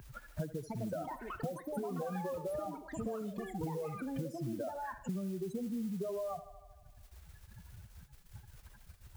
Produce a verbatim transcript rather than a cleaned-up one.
밝혔습니다. 더스트 멤버가 중앙일 토스 의원 그랬습니다. 중앙일보 송지훈 기자와